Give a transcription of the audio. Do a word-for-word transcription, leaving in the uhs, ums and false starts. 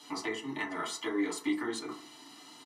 station, and there are stereo speakers.